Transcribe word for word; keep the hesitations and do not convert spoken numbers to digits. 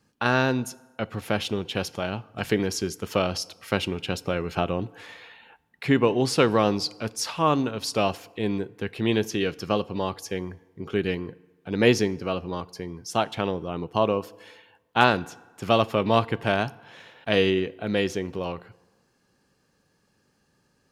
and a professional chess player. I think this is the first professional chess player we've had on. Kuba also runs a ton of stuff in the community of developer marketing, including an amazing developer marketing Slack channel that I'm a part of, and Developer Market Pair, a amazing blog.